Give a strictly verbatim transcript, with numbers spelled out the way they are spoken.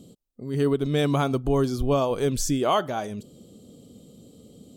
We're here with the man behind the boards as well, M C, our guy, M C.